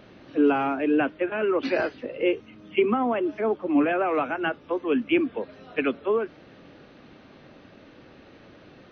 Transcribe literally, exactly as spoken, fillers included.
la, el lateral, o sea, eh, Simao ha entrado como le ha dado la gana todo el tiempo, pero todo el